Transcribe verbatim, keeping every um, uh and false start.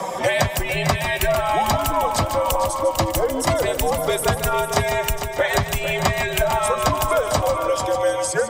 Los que me encienden